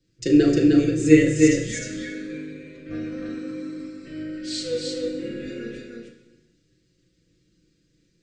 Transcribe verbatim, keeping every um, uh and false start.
to know to know exist.